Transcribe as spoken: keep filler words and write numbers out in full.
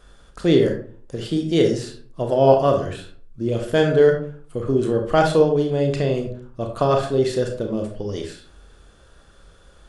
clear that he is, of all others, the offender for whose repressal we maintain a costly system of police.